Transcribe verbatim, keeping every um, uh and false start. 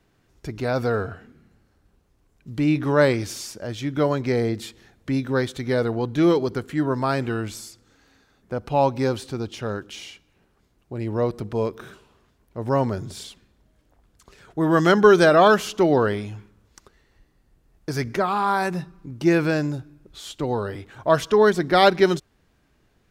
together. Be grace as you go engage. Be grace together. We'll do it with a few reminders that Paul gives to the church when he wrote the book of Romans. We remember that our story is a God-given story. Our story is a God-given story.